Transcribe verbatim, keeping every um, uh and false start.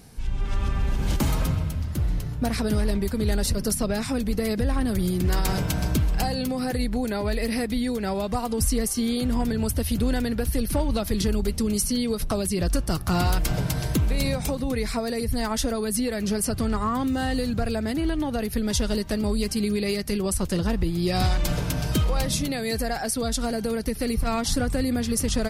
مرحبا واهلا بكم إلى نشرة الصباح، والبداية بالعناوين. المهربون والإرهابيون وبعض السياسيين هم المستفيدون من بث الفوضى في الجنوب التونسي وفق وزيرة الطاقة. بحضور حوالي اثني عشر وزيرا جلسة عامة للبرلمان للنظر في المشاغل التنموية لولايات الوسط الغربي. والشناوي يترأس أشغال الدورة الثالثة عشرة لمجلس الشرع